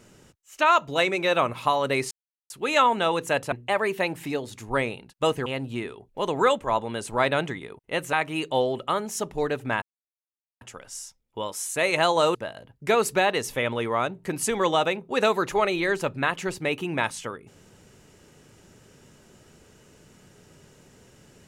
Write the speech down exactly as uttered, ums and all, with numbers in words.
Stop blaming it on holidays. We all know it's that time everything feels drained, both here and you. Well, the real problem is right under you. It's saggy, old, unsupportive mattress. Well, say hello, Bed. Ghost Bed is family-run, consumer-loving, with over twenty years of mattress-making mastery.